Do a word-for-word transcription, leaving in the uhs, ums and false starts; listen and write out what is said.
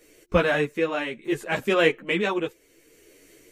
but I feel like it's. I feel like maybe I would have